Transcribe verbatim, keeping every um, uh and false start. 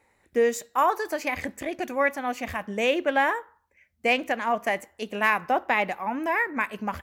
Dus altijd als jij getriggerd wordt en als je gaat labelen, denk dan altijd, ik laat dat bij de ander, maar ik mag